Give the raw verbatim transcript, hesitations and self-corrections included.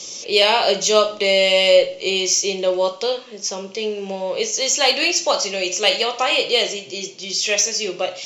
Yeah, a job that is in the water. It's something more, it's it's like doing sports, you know, it's like you're tired, yes, it it distresses you, but